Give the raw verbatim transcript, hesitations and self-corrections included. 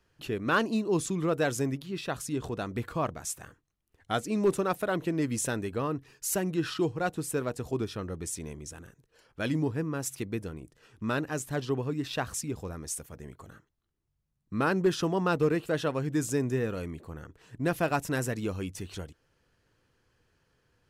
که من این اصول را در زندگی شخصی خودم به کار بستم. از این متنفرم که نویسندگان سنگ شهرت و ثروت خودشان را به سینه میزنند، ولی مهم است که بدانید من از تجربه های شخصی خودم استفاده می کنم. من به شما مدارک و شواهد زنده ارائه می کنم، نه فقط نظریه های تکراری.